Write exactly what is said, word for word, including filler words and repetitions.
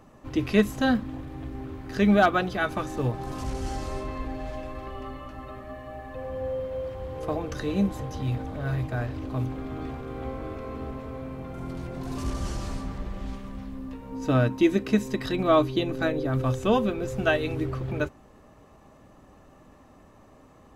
Die Kiste kriegen wir aber nicht einfach so. Warum drehen sie die? Ah, egal, komm. So, diese Kiste kriegen wir auf jeden Fall nicht einfach so. Wir müssen da irgendwie gucken, dass